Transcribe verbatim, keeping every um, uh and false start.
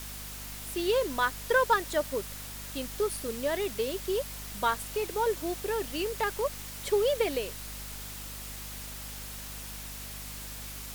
ସିଏ ମାତ୍ର ପାଞ୍ଚ ଫୁଟ୍, କିନ୍ତୁ ଶୂନ୍ୟରେ ଡେଇଁକି ବାସ୍କେଟବଲ୍ ହୁପ୍‌ର ରିମ୍‌ଟାକୁ ଛୁଇଁଦେଲେ!